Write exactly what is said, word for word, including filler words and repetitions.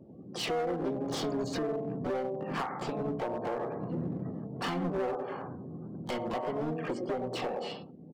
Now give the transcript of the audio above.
秋林清书烟哈听广播 Pine Grove and Bethany Christian Church